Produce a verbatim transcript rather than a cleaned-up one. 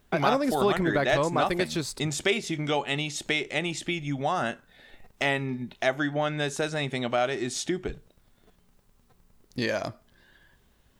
I don't think it's fully coming back home. Nothing. I think it's just in space. You can go any space, any speed you want, and everyone that says anything about it is stupid. Yeah.